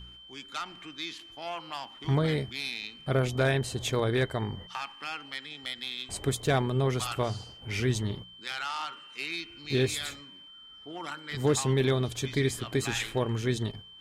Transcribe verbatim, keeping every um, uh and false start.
Мы рождаемся человеком спустя множество жизней. Есть восемь миллионов четыреста тысяч форм жизни.